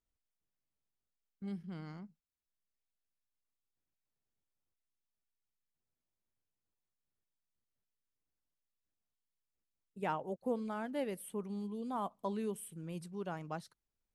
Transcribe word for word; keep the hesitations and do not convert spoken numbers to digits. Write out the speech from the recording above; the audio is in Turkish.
Hı hı. Ya o konularda evet sorumluluğunu al- alıyorsun mecburen başka.